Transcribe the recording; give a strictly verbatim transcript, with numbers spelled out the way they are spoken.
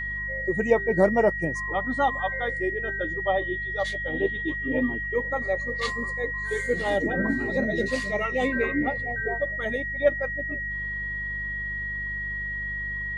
तो फिर ये अपने घर में रखें इसको। डॉक्टर साहब, आपका एक देरीना तजुर्बा है, ये चीज आपने पहले भी देखी है। जो कल नेशनल कॉन्फ्रेंस का एक स्टेटमेंट आया था, अगर इलेक्शन कराना ही नहीं था तो पहले ही क्लियर करते कि